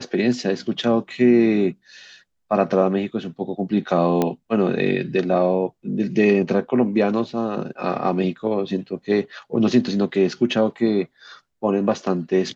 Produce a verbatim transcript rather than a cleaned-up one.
experiencia. He escuchado que para entrar a México es un poco complicado. Bueno, de- del lado de, de entrar colombianos a, a- a México, siento que, o no siento, sino que he escuchado que ponen bastantes